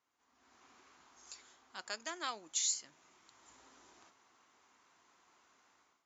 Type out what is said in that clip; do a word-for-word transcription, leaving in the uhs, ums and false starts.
а когда научишься